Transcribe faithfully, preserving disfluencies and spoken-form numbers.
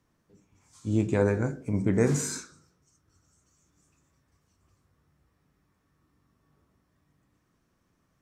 ये क्या रहेगा, इम्पीडेंस